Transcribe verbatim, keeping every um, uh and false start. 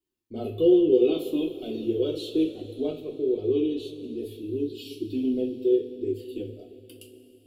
Marcó un golazo al llevarse a cuatro jugadores y decidir sutilmente de izquierda.